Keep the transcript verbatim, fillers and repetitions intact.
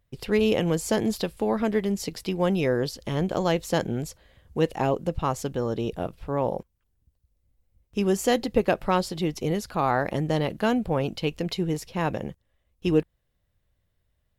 three and was sentenced to four hundred sixty-one years and a life sentence without the possibility of parole. He was said to pick up prostitutes in his car and then at gunpoint take them to his cabin. He would